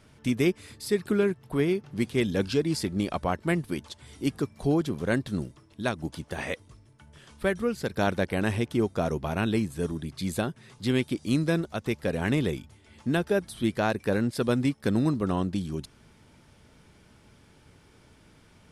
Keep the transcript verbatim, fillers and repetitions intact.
तिदे circular क्वे विखे luxury Sydney apartment विच एक खोज वारंट नूं लागू कीता है। फैडरल सरकार दा कहना है कि ਉਹ ਕਾਰੋਬਾਰਾਂ ਲਈ ਜ਼ਰੂਰੀ ਚੀਜ਼ਾਂ ਜਿਵੇਂ ਕਿ ਈਂਧਨ ਅਤੇ ਕਰਿਆਣੇ ਲਈ ਨਕਦ ਸਵੀਕਾਰ ਕਰਨ ਸੰਬੰਧੀ ਕਾਨੂੰਨ ਬਣਾਉਣ ਦੀ ਯੋਜਨਾ